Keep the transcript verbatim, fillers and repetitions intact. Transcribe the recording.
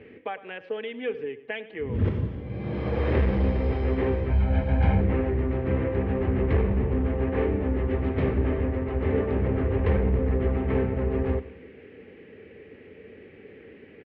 Partner Sony Music. Thank you.